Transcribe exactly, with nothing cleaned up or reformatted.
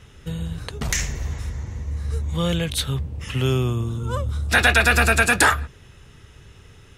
Violet's of blue.